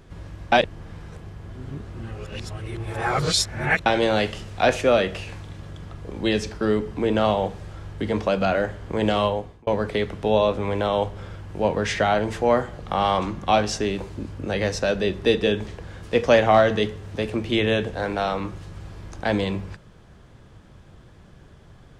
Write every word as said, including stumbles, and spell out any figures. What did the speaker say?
I I mean, like, I feel like we as a group, we know we can play better. We know what we're capable of, and we know what we're striving for. Um, obviously, like I said, they, they did, they played hard, they, they competed, and um, I mean,